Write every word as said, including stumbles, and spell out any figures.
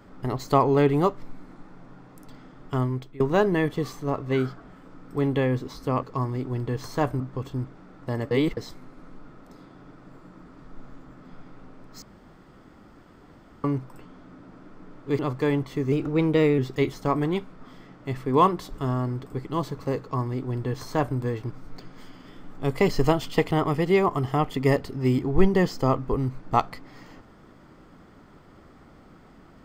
and it'll start loading up, and you'll then notice that the Windows start on the Windows seven button then appears. Um, we can go to the Windows eight Start menu if we want, and we can also click on the Windows seven version. Okay, so thanks for checking out my video on how to get the Windows Start button back.